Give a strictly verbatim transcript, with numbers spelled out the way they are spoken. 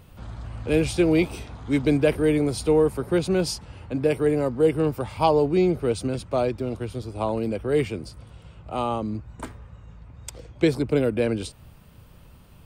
An interesting week. We've been decorating the store for Christmas and decorating our break room for Halloween Christmas by doing Christmas with Halloween decorations. Um, basically putting our damages